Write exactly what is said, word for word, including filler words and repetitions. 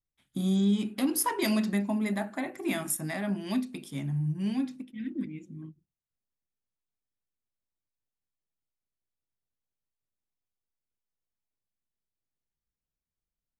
E eu não sabia muito bem como lidar porque eu era criança, né? Era muito pequena, muito pequena mesmo.